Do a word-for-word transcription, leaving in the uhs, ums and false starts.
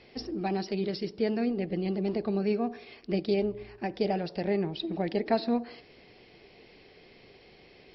van a seguir existiendo independientemente, como digo, de quién adquiera los terrenos. En cualquier caso,